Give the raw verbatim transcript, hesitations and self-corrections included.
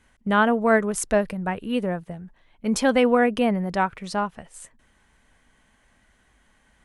Not a word was spoken by either of them until they were again in the doctor's office.